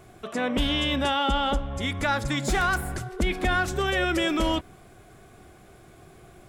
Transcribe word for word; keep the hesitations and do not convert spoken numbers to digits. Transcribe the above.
Камина и каждый час, и каждую минуту.